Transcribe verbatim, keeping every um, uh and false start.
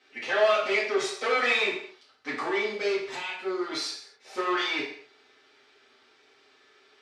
The Carolina Panthers thirty, the Green Bay Packers thirty.